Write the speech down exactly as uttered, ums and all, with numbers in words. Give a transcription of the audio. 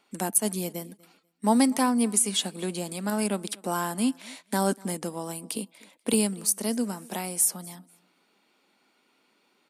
dvadsaťjeden. Momentálne by si však ľudia nemali robiť plány na letné dovolenky. Príjemnú stredu vám praje Soňa.